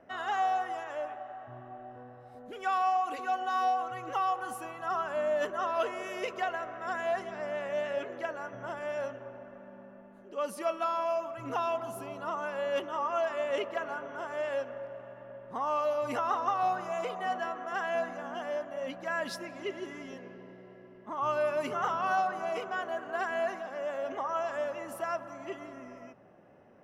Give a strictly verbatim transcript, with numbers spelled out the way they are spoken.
Was your loving how to see no no gelemem oh ya yine de me geçti gin oh ya yine men elle sevdiğim